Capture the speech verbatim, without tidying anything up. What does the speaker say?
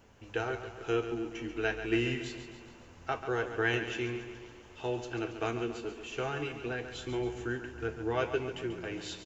Dark purple to black leaves, upright branching, holds an abundance of shiny black small fruit that ripen to a